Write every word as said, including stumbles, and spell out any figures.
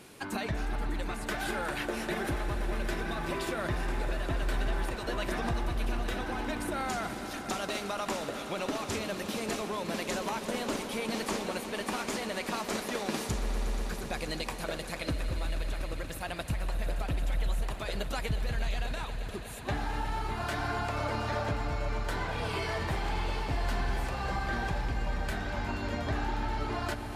When I walk in, I'm the king of the room, and I get it locked in like a king in the tomb. When I spit a toxin and they cough in the fumes. Cause I'm back in the nick of time and attacking the fickle mind. I'm a jackal, the rip aside, I'm attacking the pick. I'm trying to be Dracula, set the bite in the black of the bitter night, and I'm out. Poof.